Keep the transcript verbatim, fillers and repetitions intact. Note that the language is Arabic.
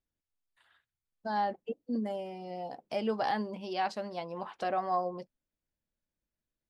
فبعدين آه، قالوا بقى ان هي عشان يعني محترمة